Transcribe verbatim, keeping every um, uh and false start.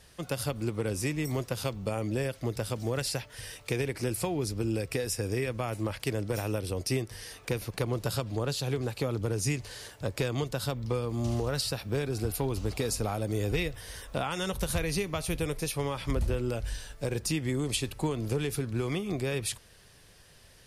المنتخب البرازيلي منتخب عملاق، منتخب مرشح كذلك للفوز بالكأس هذه. بعد ما حكينا البارح على الأرجنتين كمنتخب مرشح، اليوم نحكيو على البرازيل كمنتخب مرشح بارز للفوز بالكأس العالمي هذه. عندنا نقطة خارجية بعد شوية نكتشفوا مع أحمد الرتيبي وين باش تكون ذولي في البلومينغ.